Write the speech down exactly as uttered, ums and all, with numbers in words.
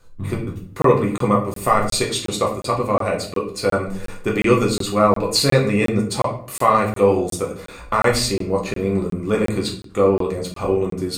we could probably come up with five or six just off the top of our heads, but um, there'd be others as well. But certainly in the top five goals that I've seen watching England, Lineker's goal against Poland is